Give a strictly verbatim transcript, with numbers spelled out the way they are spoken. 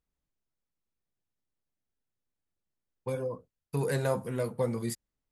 Bueno, tú en la, en la- cuando